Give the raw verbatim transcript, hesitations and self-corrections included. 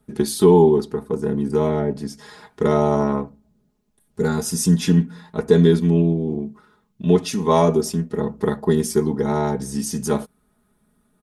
pessoas, para fazer amizades, para para se sentir até mesmo motivado assim para para conhecer lugares e se desafiar.